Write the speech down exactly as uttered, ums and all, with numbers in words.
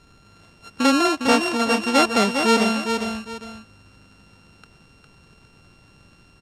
В плену прошлого, девятая серия.